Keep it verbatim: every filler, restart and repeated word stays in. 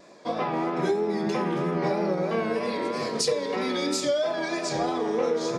Let me give you my life. Take me to church, I worship.